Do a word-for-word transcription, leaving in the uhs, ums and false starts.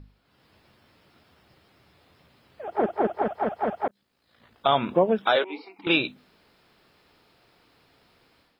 Um, I recently,